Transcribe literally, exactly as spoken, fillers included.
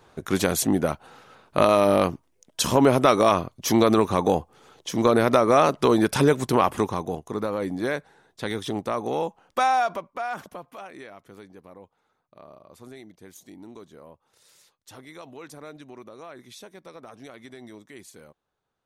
그렇지 않습니다. 아, 처음에 하다가 중간으로 가고, 중간에 하다가 또 이제 탄력 붙으면 앞으로 가고, 그러다가 이제 자격증 따고, 빠빠빠빠빠, 예, 앞에서 이제 바로, 어, 선생님이 될 수도 있는 거죠. 자기가 뭘 잘하는지 모르다가 이렇게 시작했다가 나중에 알게 된 경우도 꽤 있어요.